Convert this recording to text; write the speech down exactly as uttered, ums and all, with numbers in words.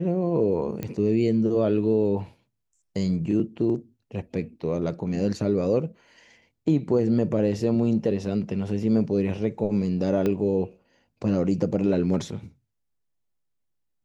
Pero estuve viendo algo en YouTube respecto a la comida del Salvador y pues me parece muy interesante. No sé si me podrías recomendar algo para ahorita para el almuerzo.